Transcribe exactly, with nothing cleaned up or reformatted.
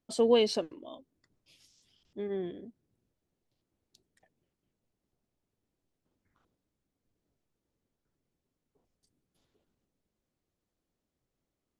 是为什么？嗯。